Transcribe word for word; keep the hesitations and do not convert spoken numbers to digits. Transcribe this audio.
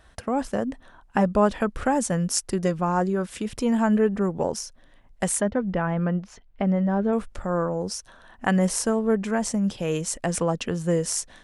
Betrothed, I bought her presents to the value of fifteen hundred rubles, a set of diamonds and another of pearls, and a silver dressing case as large as this,